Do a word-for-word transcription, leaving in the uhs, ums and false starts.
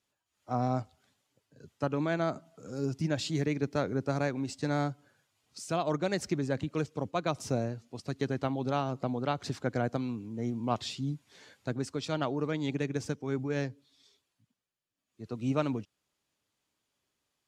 A ta doména té naší hry, kde ta, kde ta hra je umístěna zcela organicky, bez jakýkoliv propagace, v podstatě to je ta modrá, ta modrá křivka, která je tam nejmladší, tak vyskočila na úroveň někde, kde se pohybuje, je to Giva nebo